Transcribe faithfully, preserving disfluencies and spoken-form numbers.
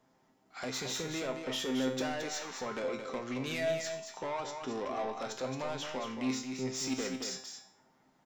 I sincerely apologize for the inconvenience caused to our customers from this incident.